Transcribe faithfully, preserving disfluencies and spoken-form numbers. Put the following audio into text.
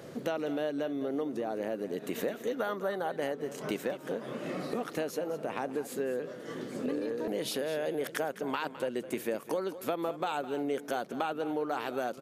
طالما لم نمضي على هذا الاتفاق. إذا أمضينا على هذا الاتفاق وقتها سنتحدث نقاط معطل الاتفاق. قلت فما بعض النقاط بعض الملاحظات